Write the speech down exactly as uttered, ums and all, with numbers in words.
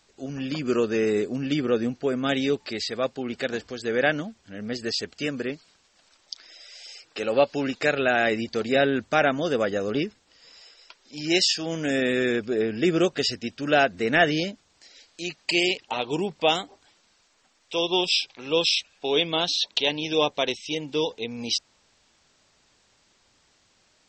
un libro de un libro de un poemario que se va a publicar después de verano, en el mes de septiembre, que lo va a publicar la editorial Páramo de Valladolid, y es un eh, libro que se titula De nadie y que agrupa todos los poemas que han ido apareciendo en mis